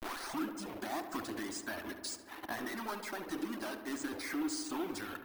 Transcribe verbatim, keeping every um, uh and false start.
It's bad for today's standards, and anyone trying to do that is a true soldier.